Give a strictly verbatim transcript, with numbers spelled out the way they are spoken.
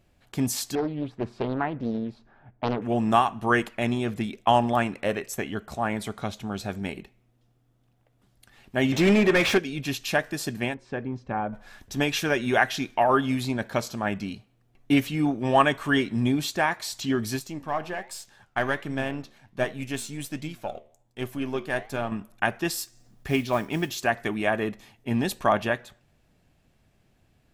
can still use the same I Ds, and it will not break any of the online edits that your clients or customers have made. Now, you do need to make sure that you just check this advanced settings tab to make sure that you actually are using a custom I D. If you want to create new stacks to your existing projects, I recommend that you just use the default. If we look at, um, at this PageLime image stack that we added in this project,